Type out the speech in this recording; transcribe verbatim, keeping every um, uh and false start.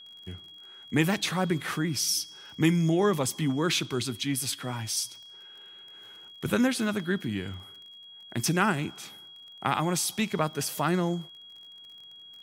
you. May that tribe increase. May more of us be worshipers of Jesus Christ. But then there's another group of you. And tonight, I want to speak about this final